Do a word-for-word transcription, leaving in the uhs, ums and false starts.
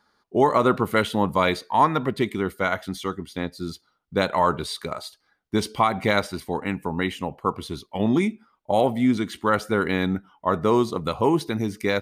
or other professional advice on the particular facts and circumstances that are discussed. This podcast is for informational purposes only. All views expressed therein are those of the host and his guests